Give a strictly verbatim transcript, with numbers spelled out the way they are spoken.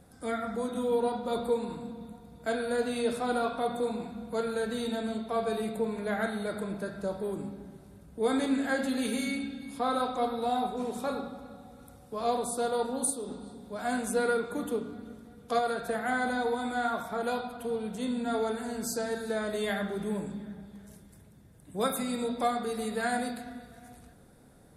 اعبدوا ربكم الذي خلقكم والذين من قبلكم لعلكم تتقون. ومن أجله خلق الله الخلق وأرسل الرسل وأنزل الكتب. قال تعالى: وما خلقت الجن والإنس إلا ليعبدون. وفي مقابل ذلك